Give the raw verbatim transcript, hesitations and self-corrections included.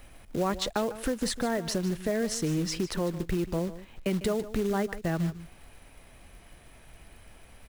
"Watch out for the scribes and the Pharisees," he told the people, "and don't be like them."